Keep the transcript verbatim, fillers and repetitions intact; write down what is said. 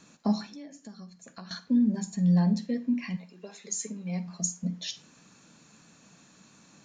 Auch hier ist darauf zu achten, dass den Landwirten keine überflüssigen Mehrkosten entstehen.